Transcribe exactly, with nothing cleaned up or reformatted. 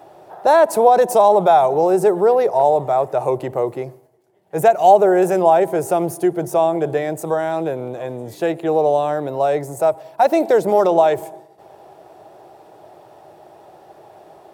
That's what it's all about. Well, is it really all about the hokey pokey? Is that all there is in life, is some stupid song to dance around and, and shake your little arm and legs and stuff? I think there's more to life